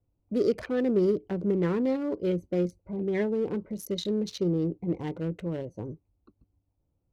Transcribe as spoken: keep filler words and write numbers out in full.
The economy of Minano is based primarily on precision machining and agro-tourism.